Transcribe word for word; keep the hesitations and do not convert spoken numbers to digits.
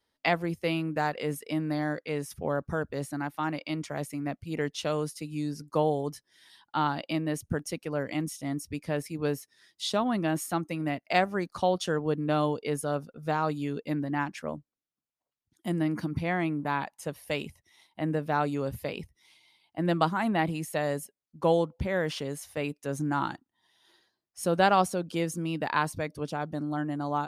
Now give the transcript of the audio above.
everything that is in there is for a purpose. And I find it interesting that Peter chose to use gold uh, in this particular instance, because he was showing us something that every culture would know is of value in the natural, and then comparing that to faith and the value of faith. And then behind that, he says, gold perishes, faith does not. So that also gives me the aspect, which I've been learning a lot